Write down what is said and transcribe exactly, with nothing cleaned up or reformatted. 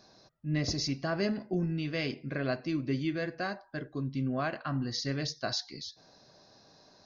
Necessitàvem un nivell relatiu de llibertat per continuar amb les seves tasques.